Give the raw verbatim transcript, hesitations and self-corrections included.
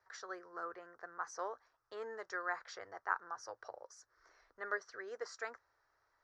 actually loading the muscle in the direction that that muscle pulls. Number three, the strength